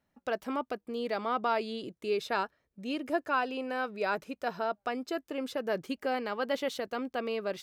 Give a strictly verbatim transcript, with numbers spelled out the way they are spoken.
प्रथमपत्नी रमाबाई इत्येषा दीर्घकालीनव्याधितः पञ्चत्रिंशदधिक नवदशशतं तमे वर्षे